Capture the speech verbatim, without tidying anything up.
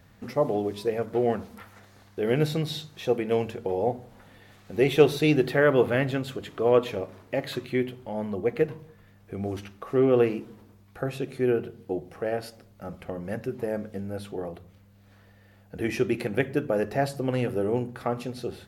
trouble which they have borne. Their innocence shall be known to all, and they shall see the terrible vengeance which God shall execute on the wicked, who most cruelly persecuted, oppressed, and tormented them in this world, and who shall be convicted by the testimony of their own consciences,